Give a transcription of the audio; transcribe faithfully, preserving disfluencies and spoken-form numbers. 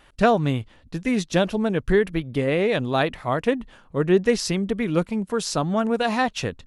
Tell me, did these gentlemen appear to be gay and light-hearted, or did they seem to be looking for someone with a hatchet?